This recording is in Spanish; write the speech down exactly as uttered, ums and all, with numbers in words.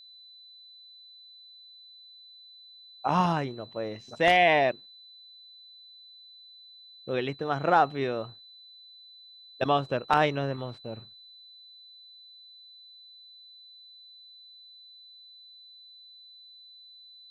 Ay, no puede ser. Lo que leíste más rápido. The Monster. Ay, no es The Monster.